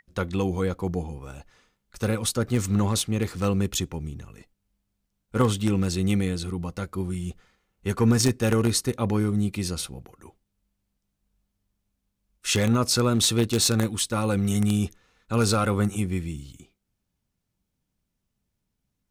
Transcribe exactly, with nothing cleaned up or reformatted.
tak dlouho jako bohové, které ostatně v mnoha směrech velmi připomínali. Rozdíl mezi nimi je zhruba takový, jako mezi teroristy a bojovníky za svobodu. Vše na celém světě se neustále mění, ale zároveň i vyvíjí.